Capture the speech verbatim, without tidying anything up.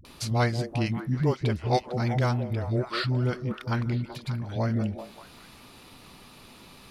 Weise gegenüber dem Haupteingang der Hochschule in angemieteten Räumen.